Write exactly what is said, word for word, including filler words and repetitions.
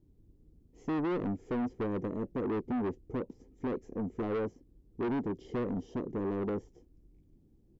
Sylvia and friends were at the airport waiting with props, flags and flowers, ready to cheer and shout their loudest.